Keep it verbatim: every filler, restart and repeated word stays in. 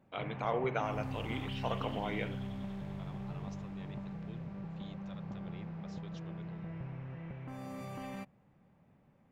متعود على طريقة حركة معينة. انا انا اصلا يعني في البول في ثلاث تمارين بسويتش ما بينهم.